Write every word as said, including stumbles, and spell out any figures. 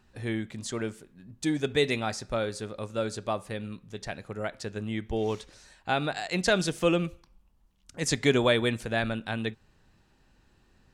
who can sort of do the bidding, I suppose, of, of those above him, the technical director, the new board. Um, in terms of Fulham, it's a good away win for them, and, and a